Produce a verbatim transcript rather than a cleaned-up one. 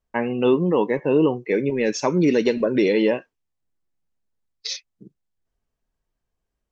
ăn nướng đồ các thứ luôn, kiểu như là sống như là dân bản địa vậy á.